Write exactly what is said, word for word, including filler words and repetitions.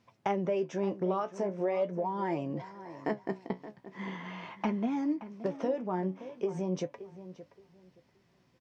and they drink and they lots drink of red lots wine. Of red wine. And then and the third one is in Japan.